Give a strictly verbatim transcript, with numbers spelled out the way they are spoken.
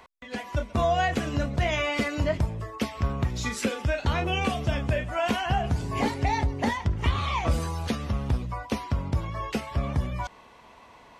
Like the boys in the band, she says that I'm her all-time favorite. Hey, hey, hey, hey.